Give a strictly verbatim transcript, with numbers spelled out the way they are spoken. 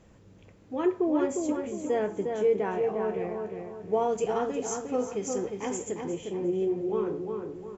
One who wants to preserve the Jedi Order, while the others focus on establishing a new one.